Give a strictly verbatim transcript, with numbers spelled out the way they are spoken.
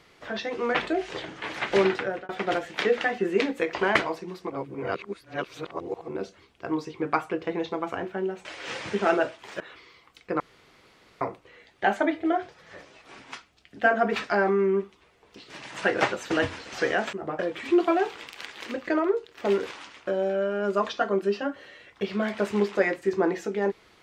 verschenken möchte. Und äh, dafür war das jetzt hilfreich. Die sehen jetzt sehr klein aus. Ich muss mal aufnehmen. Ja, ich wusste, dass das auch ist. Dann muss ich mir basteltechnisch noch was einfallen lassen. Ich noch einmal. Äh, genau. Das habe ich gemacht. Dann habe ich, ähm, ich zeige euch das vielleicht zuerst, aber eine Küchenrolle mitgenommen. Von äh, Saugstark und Sicher. Ich mag das Muster jetzt diesmal nicht so gern.